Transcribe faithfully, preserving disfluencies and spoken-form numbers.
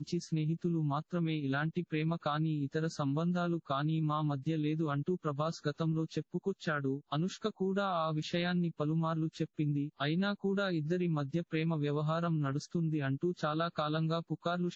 మంచి స్నేహితులు మాత్రమే, ఇలాంటి ప్రేమ కానీ ఇతర సంబంధాలు కానీ మా మధ్య లేదు అంటూ ప్రభాస్ గతంలో చెప్పుకొచ్చాడు. అనుష్క కూడా ఆ విషయాన్ని పలుమార్లు చెప్పింది. అయినా కూడా ఇద్దరి మధ్య ప్రేమ వ్యవహారం నడుస్తుంది అంటూ చాలా కాలంగా పుకార్లు